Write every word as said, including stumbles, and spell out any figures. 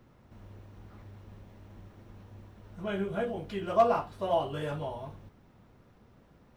ทำไมถึงให้ผมกินแล้วก็หลับตลอดเลยอะหมอ